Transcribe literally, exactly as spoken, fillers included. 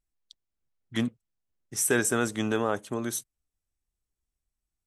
Gün, ister istemez gündeme hakim oluyorsun.